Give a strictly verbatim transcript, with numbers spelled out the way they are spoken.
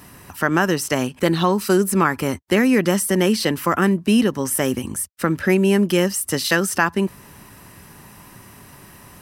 For Mother's Day, then Whole Foods Market. They're your destination for unbeatable savings, from premium gifts to show-stopping